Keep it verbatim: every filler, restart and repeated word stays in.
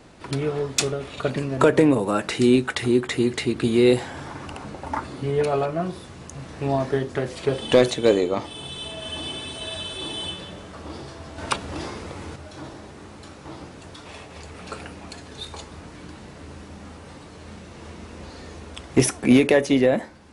ये होल थोड़ा cutting cutting होगा। ठीक ठीक ठीक ठीक। ये ये वाला ना वहाँ पे टच कर टच करेगा। इस ये क्या चीज़ है?